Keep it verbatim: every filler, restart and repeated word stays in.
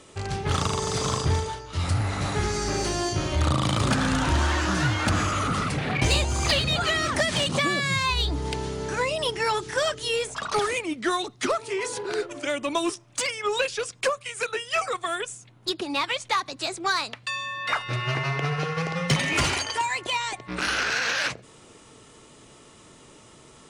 It's Greenie Girl cookie time! Greenie Girl cookies? Greenie Girl cookies? They're the most delicious cookies in the universe! You can never stop at just one. Sorry, Cat!